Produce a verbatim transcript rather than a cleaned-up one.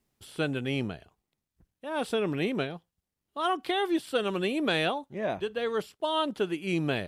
send an email. Yeah, I sent them an email. Well, I don't care if you sent them an email. Yeah. Did they respond to the email?